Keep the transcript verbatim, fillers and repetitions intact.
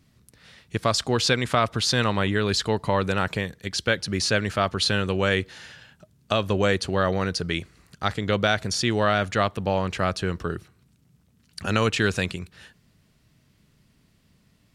If I score seventy-five percent on my yearly scorecard, then I can expect to be seventy-five percent of the way of the way to where I want it to be. I can go back and see where I have dropped the ball and try to improve. I know what you're thinking.